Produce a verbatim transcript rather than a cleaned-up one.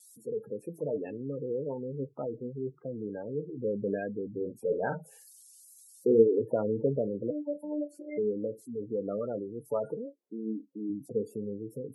pero creo que por allá en Noruega, uno de esos países escandinavos de, de la de, de, de allá, eh, estaban intentando implementar eh, la extensión laboral de cuatro y, y tres meses